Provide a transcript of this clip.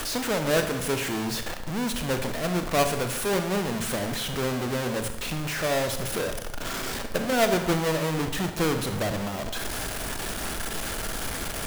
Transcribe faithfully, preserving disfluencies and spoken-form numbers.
Central American fisheries used to make an annual profit of four million francs during the reign of King Charles the Fifth, but now they bring in only two-thirds of that amount.